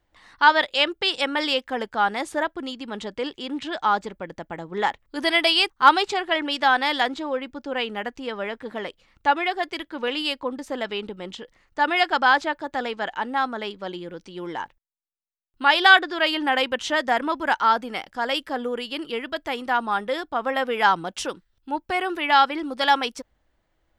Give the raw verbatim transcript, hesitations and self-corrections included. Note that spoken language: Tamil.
அவர் எம்பி எம்எல்ஏக்களுக்கான சிறப்பு நீதிமன்றத்தில் இன்று ஆஜர்படுத்தப்பட உள்ளார். இதனிடையே அமைச்சர்கள் மீதான லஞ்ச ஒழிப்புத்துறை நடத்திய வழக்குகளை தமிழகத்திற்கு வெளியே கொண்டு செல்ல வேண்டும் என்று தமிழக பாஜக தலைவர் அண்ணாமலை வலியுறுத்தியுள்ளார். மயிலாடுதுறையில் நடைபெற்ற தர்மபுர ஆதீன கலைக்கல்லூரியின் எழுபத்தைந்தாம் ஆண்டு பவள விழா மற்றும் முப்பெரும் விழாவில் முதலமைச்சர்